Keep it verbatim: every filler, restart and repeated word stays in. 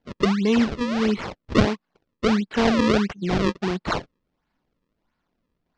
amazingly skilled in prominent movements.